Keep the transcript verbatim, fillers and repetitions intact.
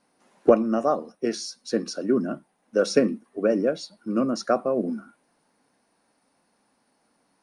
Quan Nadal és sense lluna, de cent ovelles no n'escapa una.